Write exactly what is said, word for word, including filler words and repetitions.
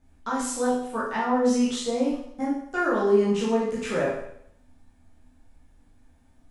I slept for hours each day and thoroughly enjoyed the trip.